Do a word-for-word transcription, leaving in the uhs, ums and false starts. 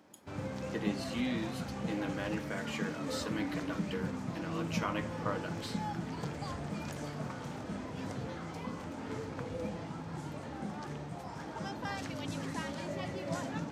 It is used in the manufacture of semiconductor and electronic products.